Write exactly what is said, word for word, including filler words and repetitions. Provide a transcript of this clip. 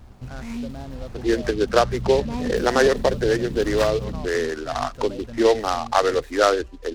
accidentes de tráfico, eh, la mayor parte de ellos derivados de la conducción a, a velocidades